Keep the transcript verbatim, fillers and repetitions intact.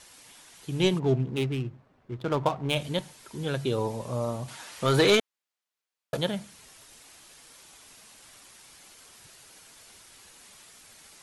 thì nên gồm những cái gì để cho nó gọn nhẹ nhất, cũng như là kiểu uh, nó dễ nhất đấy.